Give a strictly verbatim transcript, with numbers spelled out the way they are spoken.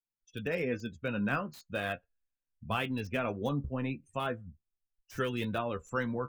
today as it's been announced that Biden has got a one point eight five trillion dollars framework